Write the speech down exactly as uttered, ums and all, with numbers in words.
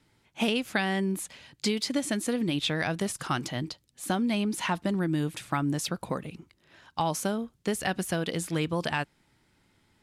Hey friends, due to the sensitive nature of this content, some names have been removed from this recording. Also, this episode is labeled as